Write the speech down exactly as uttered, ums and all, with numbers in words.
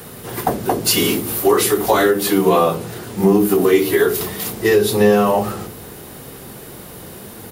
the T force required to uh, move the weight here is now